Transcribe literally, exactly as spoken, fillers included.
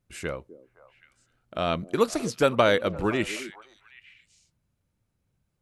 show. Um, it looks like it's done by a British